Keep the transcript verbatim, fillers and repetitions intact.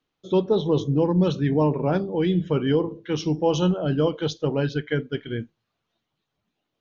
Totes les normes d'igual rang o inferior que s'oposen a allò que estableix aquest decret.